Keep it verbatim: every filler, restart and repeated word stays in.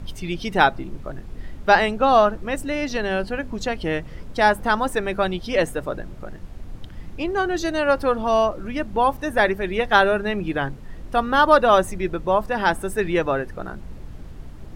الکتریکی تبدیل میکنه و انگار مثل یه ژنراتور کوچکه که از تماس مکانیکی استفاده میکنه. این نانو ژنراتورها روی بافت ظریف ریه قرار نمیگیرن تا مبادا آسیبی به بافت حساس ریه وارد کنن.